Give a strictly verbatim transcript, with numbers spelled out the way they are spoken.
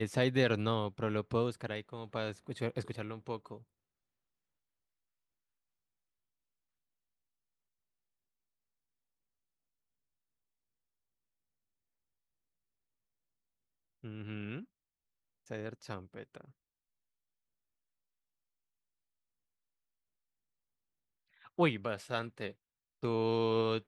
Cider no, pero lo puedo buscar ahí como para escuchar, escucharlo un poco. Ujú. Cider champeta. Uy, bastante. ¿Tú